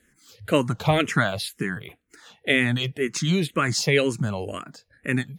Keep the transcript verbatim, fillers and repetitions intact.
called the contrast theory. And it, it's used by salesmen a lot. And it,